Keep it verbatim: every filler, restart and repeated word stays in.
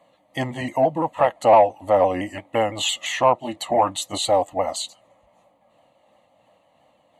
In the Oberprechtal valley it bends sharply towards the southwest.